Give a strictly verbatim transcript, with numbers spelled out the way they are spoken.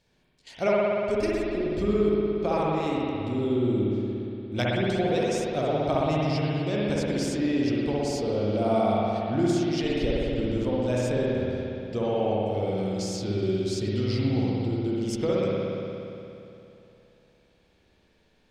Alors, peut-être qu'on peut parler de la controverse avant de parler du jeu lui-même, parce que c'est, je pense, la, le sujet qui a pris le devant de la scène dans euh, ce, ces deux jours de, de BlizzCon.